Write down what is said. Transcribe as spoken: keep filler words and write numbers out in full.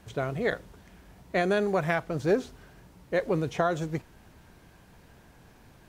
down here. And then what happens is, it, when the charges become